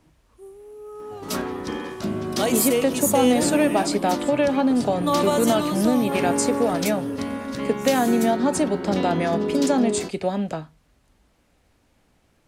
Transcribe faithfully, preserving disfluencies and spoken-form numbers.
이십 대 초반에 술을 마시다 토를 하는 건 누구나 겪는 일이라 치부하며 그때 아니면 하지 못한다며 핀잔을 주기도 한다.